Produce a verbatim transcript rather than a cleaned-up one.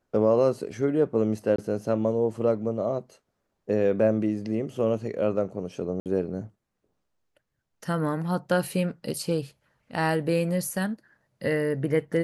E, Valla se- şöyle yapalım istersen. Sen bana o fragmanı at. E, ben bir izleyeyim. Sonra tekrardan konuşalım üzerine. Tamam. Hatta film e, şey eğer beğenirsen e, biletleri